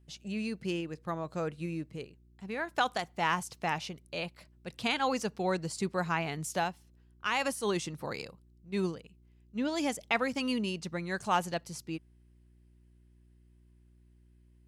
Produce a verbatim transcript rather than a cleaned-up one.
U U P with promo code U U P. Have you ever felt that fast fashion ick, but can't always afford the super high-end stuff? I have a solution for you. Nuuly. Nuuly has everything you need to bring your closet up to speed.